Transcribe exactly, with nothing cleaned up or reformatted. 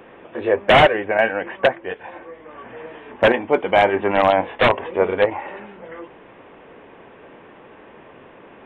Because you had batteries and I didn't expect it. I didn't put the batteries in there when I installed this the other day.